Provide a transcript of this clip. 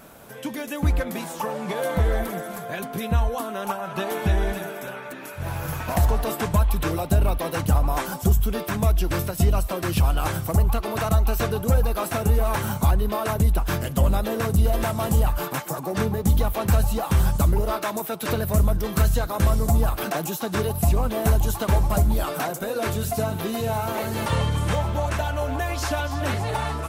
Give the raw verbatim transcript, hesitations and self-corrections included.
Together we can be stronger, helping out one another. Ascolta sto battito, la terra tua te chiama. Su sto ritmo oggi questa sera sto deciana. Famenta come tarante siete due de castaria. Anima la vita e dona melodia e la mania. Acqua come me picchia fantasia. Dammi l'ora che mo' tutte le forme aggiunga sia che a mano mia. La giusta direzione, la giusta compagnia. E per la giusta via. No border, no nation.